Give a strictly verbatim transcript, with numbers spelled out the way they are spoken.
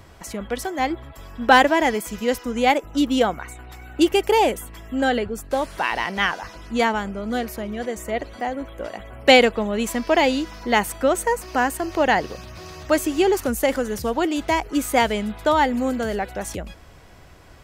personal, Bárbara decidió estudiar idiomas. ¿Y qué crees? No le gustó para nada y abandonó el sueño de ser traductora. Pero como dicen por ahí, las cosas pasan por algo, pues siguió los consejos de su abuelita y se aventó al mundo de la actuación.